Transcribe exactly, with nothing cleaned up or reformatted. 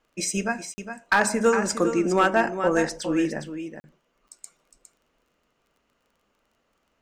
televisiva ha sido descontinuada o destruida.